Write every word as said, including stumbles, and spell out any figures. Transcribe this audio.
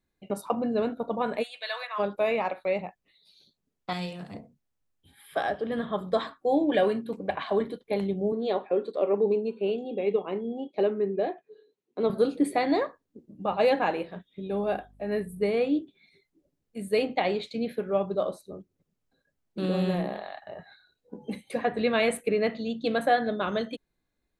احنا اصحاب من زمان، فطبعا اي بلاوي انا عملتها هي عارفاها. ايوه ايوه. فتقول لي انا هفضحكم، ولو انتوا بقى حاولتوا تكلموني او حاولتوا تقربوا مني تاني بعيدوا عني، كلام من ده. انا فضلت سنة بعيط عليها، اللي هو انا ازاي، ازاي انت عيشتني في الرعب ده اصلا. اللي هو امم. انا انت هتقولي معايا سكرينات ليكي مثلا لما عملتي